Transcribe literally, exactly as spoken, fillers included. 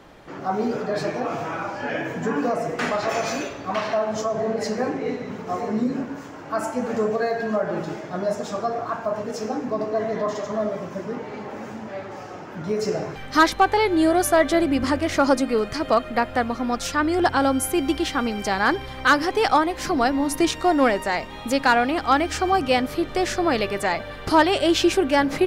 আমি এটার সাথে যুক্ত আছি। পাশাপাশি আমার তার সহকর্মী ছিলেন, উনি আজকে দুটোর পরে টিমার ডিউটি। আমি আজকে সকাল আটটা থেকে ছিলাম, গতকালকে দশটার সময় আমি থেকে গিয়েছিলাম। হাসপাতালের নিউরোসার্জারি বিভাগের সহযোগী অধ্যাপক ডাক্তার মোহাম্মদ শামিউল আলম সিদ্দিকী শামীম জানান, আঘাতে অনেক সময় মস্তিষ্ক নড়ে যায়, যে কারণে অনেক সময় জ্ঞান ফিরতে সময় লেগে যায়। ফলে এই শিশুর জ্ঞান